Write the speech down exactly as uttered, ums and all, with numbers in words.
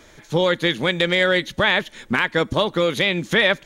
Fourth is Windermere Express. Acapulco's in fifth.